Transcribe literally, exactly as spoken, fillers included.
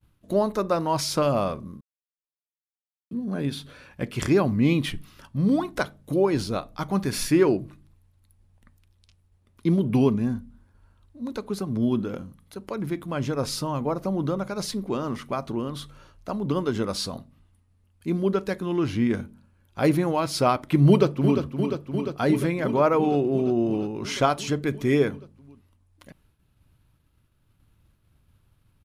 conta da nossa... Não é isso. É que realmente muita coisa aconteceu e mudou, né? Muita coisa muda. Você pode ver que uma geração agora está mudando a cada cinco anos, quatro anos, está mudando a geração. E muda a tecnologia. Aí vem o WhatsApp, que muda tudo. Muda, tudo, muda, tudo, muda, Aí vem muda, agora muda, o, muda, o muda, Chat G P T. Muda, muda,